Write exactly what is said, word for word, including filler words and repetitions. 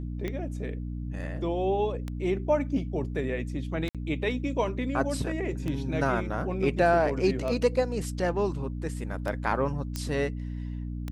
ঠিক আছে? হ্যাঁ। তো এরপর কি করতে চাইছিস? মানে এটাই কি কন্টিনিউ আচ্ছা করতে চাইছিস উম, না নাকি না অন্য এটা কিছু করবি এইট- এইটাকে ভাবছিস? আমি স্টেবল ধরতেছি না, তার কারণ হচ্ছে